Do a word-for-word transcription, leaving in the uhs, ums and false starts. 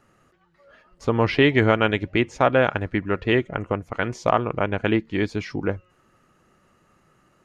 Zur Moschee gehören eine Gebetshalle, eine Bibliothek, ein Konferenzsaal und eine religiöse Schule.